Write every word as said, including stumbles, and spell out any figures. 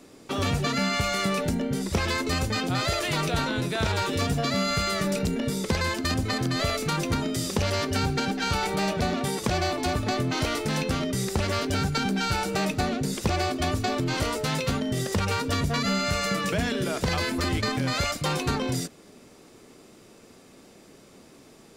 Belle Afrique.